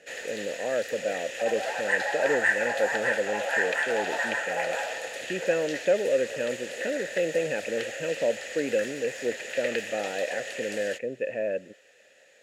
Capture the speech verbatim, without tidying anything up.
in the arc about other towns, other examples, and we have a link to a story that he found. He found several other towns. It's kind of the same thing happened. There was a town called Freedom. This was founded by African Americans. It had